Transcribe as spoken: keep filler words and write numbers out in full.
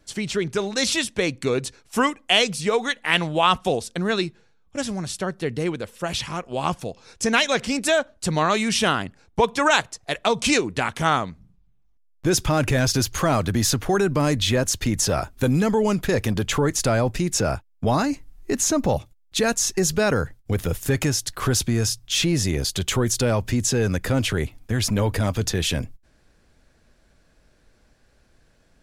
It's featuring delicious baked goods, fruit, eggs, yogurt, and waffles. And really, who doesn't want to start their day with a fresh, hot waffle? Tonight, La Quinta, tomorrow you shine. Book direct at L Q dot com. This podcast is proud to be supported by Jets Pizza, the number one pick in Detroit-style pizza. Why? It's simple. Jets is better. With the thickest, crispiest, cheesiest Detroit-style pizza in the country, there's no competition.